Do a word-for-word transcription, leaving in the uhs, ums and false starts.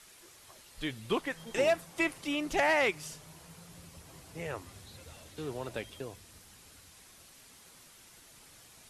Dude, look at... They have fifteen tags! Damn. I really wanted that kill.